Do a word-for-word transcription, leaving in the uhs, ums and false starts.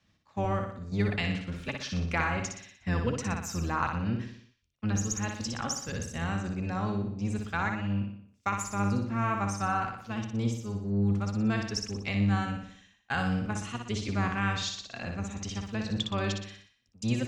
Core Year-End Reflection Guide herunterzuladen und dass du es halt für dich ausfüllst. Ja? Also genau diese Fragen, was war super, was war vielleicht nicht so gut, was möchtest du ändern, ähm, was hat dich überrascht, äh, was hat dich auch vielleicht enttäuscht. Diese